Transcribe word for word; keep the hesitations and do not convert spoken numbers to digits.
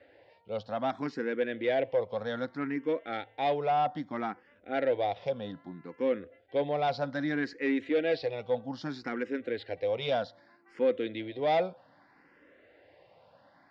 Los trabajos se deben enviar por correo electrónico a aula apicola arroba gmail punto com. Como las anteriores ediciones, en el concurso se establecen tres categorías: foto individual,